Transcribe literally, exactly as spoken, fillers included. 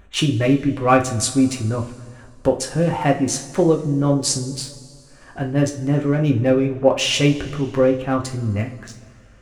She may be bright and sweet enough, but her head is full of nonsense, and there's never any knowing what shape it will break out in next.